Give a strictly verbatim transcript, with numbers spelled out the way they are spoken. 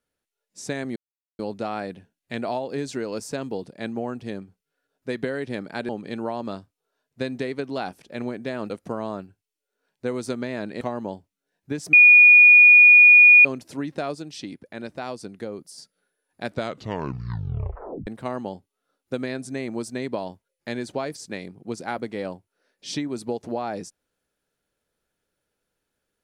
Samuel died, and all Israel assembled and mourned him. They buried him at home in Ramah. Then David left and went down to Paran. There was a man in Carmel. This man owned three thousand sheep and a thousand goats. At that time, in Carmel, the man's name was Nabal, and his wife's name was Abigail. She was both wise